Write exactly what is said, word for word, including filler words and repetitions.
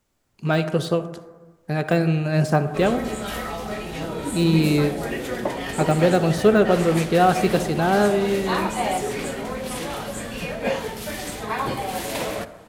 Microsoft acá en, en Santiago y a cambiar la consola cuando me quedaba así casi nada de,